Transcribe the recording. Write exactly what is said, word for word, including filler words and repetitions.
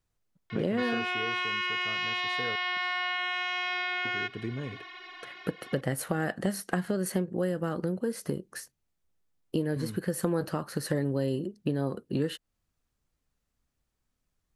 making yeah. associations which aren't necessarily appropriate to be made. But but that's why that's I feel the same way about linguistics. You know, just mm. because someone talks a certain way, you know, you're